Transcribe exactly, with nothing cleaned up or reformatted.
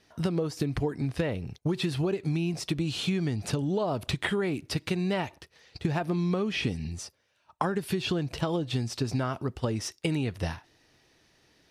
the most important thing, which is what it means to be human, to love, to create, to connect, to have emotions. Artificial intelligence does not replace any of that.